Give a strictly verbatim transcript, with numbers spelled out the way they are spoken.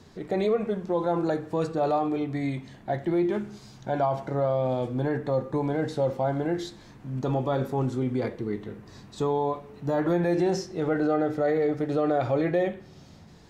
It can even be programmed like first the alarm will be activated, and after a minute or two minutes or five minutes the mobile phones will be activated. So the advantages, if it is on a Friday, if it is on a holiday,